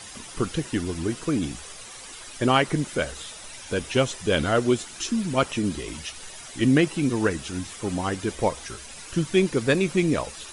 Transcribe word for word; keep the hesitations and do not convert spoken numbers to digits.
particularly clean, and I confess that just then I was too much engaged in making arrangements for my departure to think of anything else